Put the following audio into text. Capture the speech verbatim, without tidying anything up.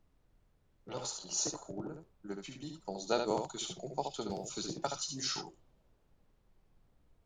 Lorsqu'il s'écroule, le public pense d'abord que son comportement faisait partie du show.